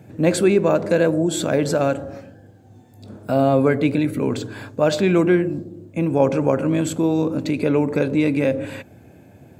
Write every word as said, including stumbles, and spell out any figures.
Next वो ये बात कर रहा है वो sides are vertically floats, partially loaded in water, water में उसको ठीक है लोड कर दिया गया है।